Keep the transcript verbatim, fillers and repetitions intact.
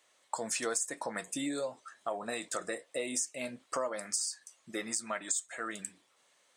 Confió este cometido a un editor de Aix-en-Provence, Denis Marius Perrin.